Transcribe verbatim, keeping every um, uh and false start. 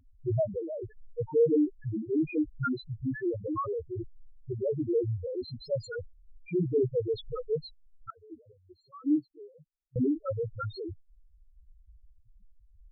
to have the right, according to the ancient constitution of the monarchy, to designate their successor, choosing for this purpose either one of the sons or any other person.